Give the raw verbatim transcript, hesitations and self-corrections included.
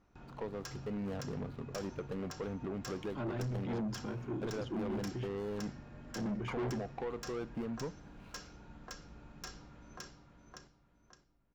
cosas que tenía, digamos, ahorita tengo por ejemplo un proyecto que tengo relativamente como corto de tiempo